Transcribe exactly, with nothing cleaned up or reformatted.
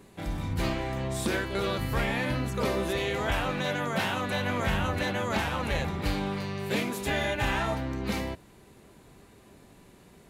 Circle of friends goes around and around and around and around, and things turn out